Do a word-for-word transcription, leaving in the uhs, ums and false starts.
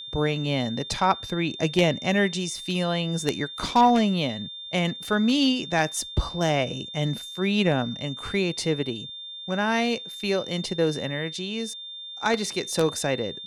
bring in. The top three, again, energies, feelings that you're calling in. And for me, that's play and freedom and creativity. When I feel into those energies, I just get so excited.